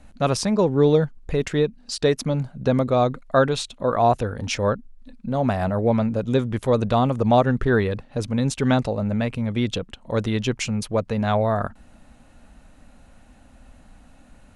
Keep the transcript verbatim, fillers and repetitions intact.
Not a single ruler, patriot, statesman, demagogue, artist, or author, in short, no man or woman that lived before the dawn of the modern period has been instrumental in the making of Egypt, or the Egyptians what they now are.